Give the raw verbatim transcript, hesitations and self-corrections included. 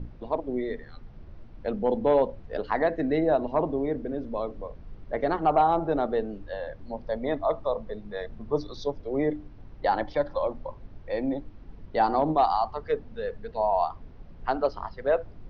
الهاردوير يعني البوردات، الحاجات اللي هي الهاردوير بنسبه اكبر. لكن احنا بقى عندنا بن مهتمين اكتر بال- بالجزء السوفت وير يعني بشكل اكبر، فاهمني؟ يعني هم اعتقد بتوع هندسه حاسبات